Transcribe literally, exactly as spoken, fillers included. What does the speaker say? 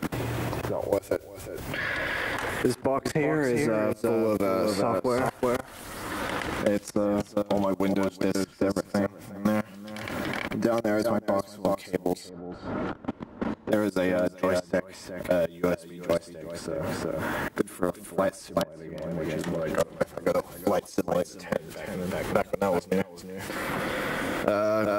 not worth it. Worth it. This box here is uh, full of uh, software. software. It's uh, all my Windows disks, everything in there. And down there is my box full of cables. There is a uh, joystick, uh, U S B joystick, so, so good for a flight simulator game, which is what I got. I got a Flight Simulator ten back, back when that was new. Uh,